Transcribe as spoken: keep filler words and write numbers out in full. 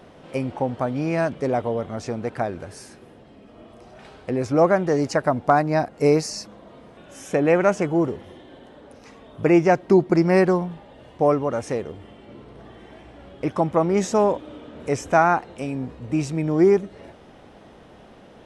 en compañía de la Gobernación de Caldas. El eslogan de dicha campaña es Celebra seguro, brilla tú primero, pólvora cero. El compromiso está en disminuir